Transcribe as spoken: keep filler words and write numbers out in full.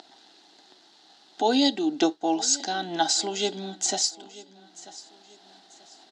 Pojedu do Polska na služební cestu.